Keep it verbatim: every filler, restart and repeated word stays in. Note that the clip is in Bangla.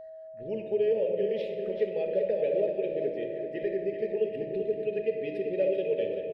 ভুল করে অঞ্জলি শিক্ষকের মার্কারটা ব্যবহার করে ফেলেছে, যেটাকে দেখতে কোনো যুদ্ধক্ষেত্র থেকে বেঁচে ফেরা বলে মনে হয়।